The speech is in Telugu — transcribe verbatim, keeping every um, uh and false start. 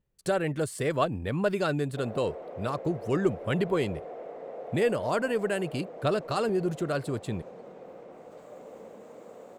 రెస్టారెంట్లో సేవ నెమ్మదిగా అందించడంతో నాకు వొళ్ళు మండిపోయింది. నేను ఆర్డర్ ఇవ్వడానికి కలకాలం ఎదురుచూడాల్సి వచ్చింది.